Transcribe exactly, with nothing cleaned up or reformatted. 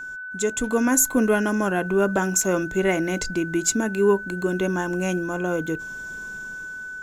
Jotugo ma skundwa nomor aduwa bang' soyo mpira e net di bich ma giwuok gi gonde mang'eny moloyo jotugo ma skundwa.